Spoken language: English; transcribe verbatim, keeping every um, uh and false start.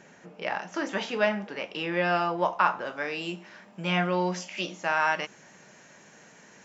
ya so especially went to that area walk up the very narrow streets ah then